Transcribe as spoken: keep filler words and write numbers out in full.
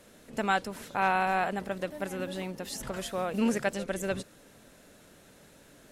tematów, a naprawdę bardzo dobrze im to wszystko wyszło. Muzyka też bardzo dobrze.